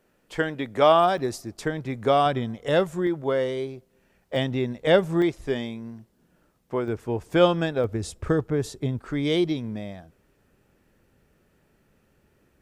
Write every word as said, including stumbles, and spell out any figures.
Turn to God is to turn to God in every way and in everything for the fulfillment of His purpose in creating man.